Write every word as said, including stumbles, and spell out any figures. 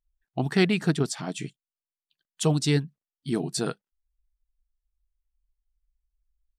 我们可以立刻就察觉中间有着